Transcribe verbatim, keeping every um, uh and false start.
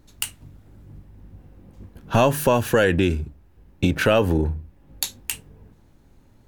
How far Friday e travel?